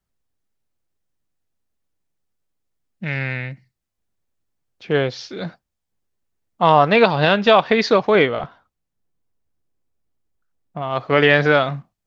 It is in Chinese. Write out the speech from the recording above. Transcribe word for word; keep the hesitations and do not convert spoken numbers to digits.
嗯，确实。哦，那个好像叫黑社会吧？啊，核联社。